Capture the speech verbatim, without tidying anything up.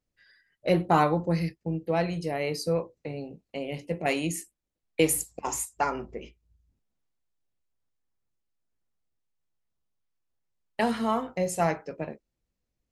El pago pues es puntual y ya eso en, en este país es bastante. Ajá, exacto, para